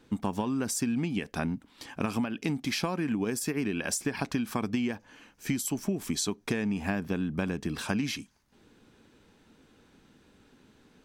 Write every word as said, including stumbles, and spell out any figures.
تظل سلمية رغم الانتشار الواسع للأسلحة الفردية في صفوف سكان هذا البلد الخليجي.